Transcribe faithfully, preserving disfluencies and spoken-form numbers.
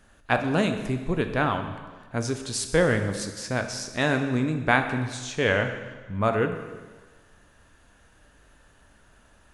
At length he put it down, as if despairing of success, and, leaning back in his chair, muttered,